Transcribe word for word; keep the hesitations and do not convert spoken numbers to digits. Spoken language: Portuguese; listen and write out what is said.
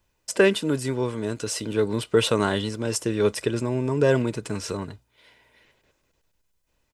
bastante no desenvolvimento, assim, de alguns personagens, mas teve outros que eles não, não deram muita atenção, né?